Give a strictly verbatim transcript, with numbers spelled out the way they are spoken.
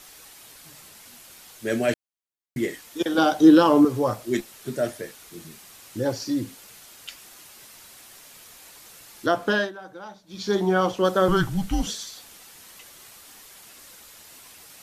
Mais moi, je bien. Et là, et là, on me voit. Oui, tout à fait. Merci. La paix et la grâce du Seigneur soient avec vous tous.